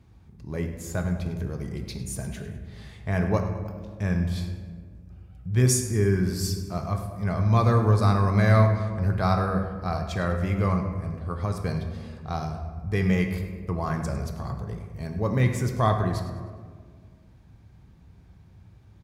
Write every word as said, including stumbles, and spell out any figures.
late seventeenth, early eighteenth century. And what, and this is, a, a, you know, a mother, Rossana Romeo, and her daughter, uh, Chiara Vigo, and, and her husband, uh, they make the wines on this property. And what makes this property